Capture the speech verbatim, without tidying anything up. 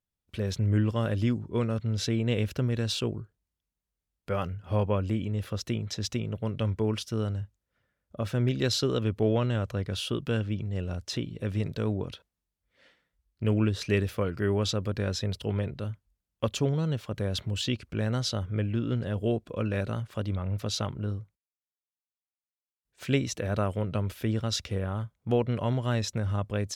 Pladsen myldrer af liv under den sene eftermiddagssol. Børn hopper leende fra sten til sten rundt om bålstederne, og familier sidder ved bordene og drikker sødbærvin eller te af vinterurt. Nogle slette folk øver sig på deres instrumenter, og tonerne fra deres musik blander sig med lyden af råb og latter fra de mange forsamlede. Flest er der rundt om Feras kærre, hvor den omrejsende har bredt